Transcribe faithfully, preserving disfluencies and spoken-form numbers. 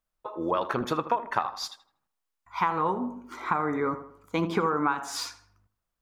welcome to the podcast. Hello, how are you? Thank you very much.